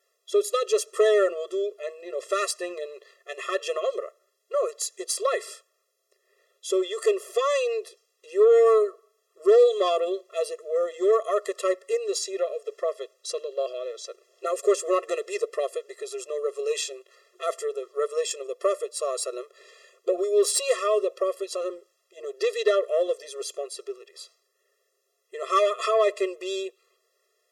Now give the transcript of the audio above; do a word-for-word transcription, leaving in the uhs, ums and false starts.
So it's not just prayer and wudu and, you know, fasting and, and hajj and umrah. No, it's it's life. So you can find your role model, as it were, your archetype in the seerah of the Prophet sallallahu alaihi wasallam. Now, of course, we're not going to be the Prophet because there's no revelation after the revelation of the Prophet sallallahu alaihi wasallam. But we will see how the Prophet sallallahu alaihi wasallam, you know, divvied out all of these responsibilities. You know, how how I can be